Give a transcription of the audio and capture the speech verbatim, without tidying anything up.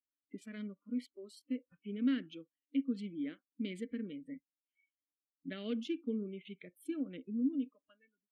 che saranno corrisposte a fine maggio e così via, mese per mese. Da oggi, con l'unificazione in un unico pannello